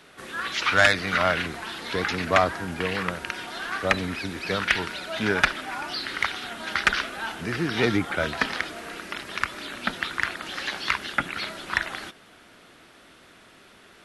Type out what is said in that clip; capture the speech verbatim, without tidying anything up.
rising early, taking bath in Jamuna, running to the temple. Yes. This is Vedic culture.